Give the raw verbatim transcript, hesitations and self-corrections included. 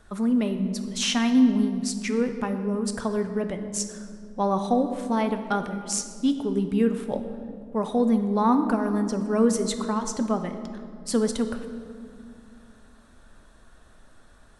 Lovely maidens with shining wings drew it by rose-colored ribbons, while a whole flight of others, equally beautiful, were holding long garlands of roses crossed above it, so as to